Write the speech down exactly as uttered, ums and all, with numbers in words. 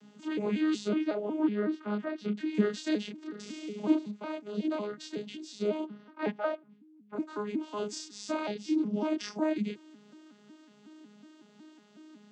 Four years of fellow years, I had to be your station three. One five million dollar extension, so I had recurring funds size. You want to try to get